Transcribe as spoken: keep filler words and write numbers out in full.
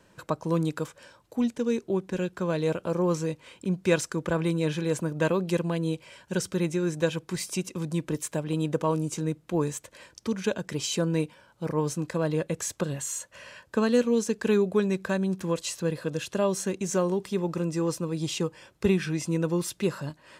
поклонников культовой оперы «Кавалер Розы». Имперское управление железных дорог Германии распорядилось даже пустить в дни представлений дополнительный поезд, тут же окрещенный «Розен-Кавалер-экспресс». «Кавалер Розы» — краеугольный камень творчества Рихарда Штрауса и залог его грандиозного еще прижизненного успеха.